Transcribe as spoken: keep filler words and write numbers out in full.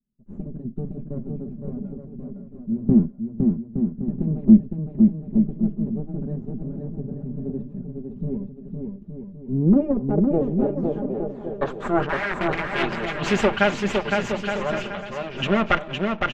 sempre em todas as provas de fora. E eu vou, e eu vou, e eu vou. Já tenho bem, já tenho bem, já tenho bem. As coisas não merecem, não merecem, não merecem cada vez que é, que é, que é. Meia parte das vezes, as pessoas, não sei se é o caso, não sei se é o caso, não sei se é o caso, mas a maior parte, mas a maior parte